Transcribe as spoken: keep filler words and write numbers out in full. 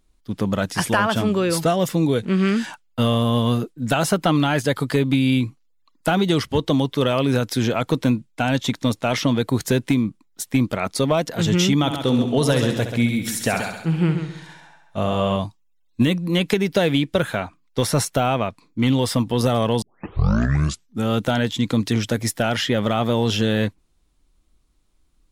túto Bratislavčan. A stále fungujú. Stále funguje. Mm-hmm. Uh, dá sa tam nájsť ako keby... Tam ide už potom o tú realizáciu, že ako ten tanečník v tom staršom veku chce tým, s tým pracovať a mm-hmm. že či má k tomu ozaj že taký vzťah. Mm-hmm. Uh, nie, niekedy to aj výprcha. To sa stáva. Minulo som pozeral roz... tanečníkom, tiež už taký starší a vravel, že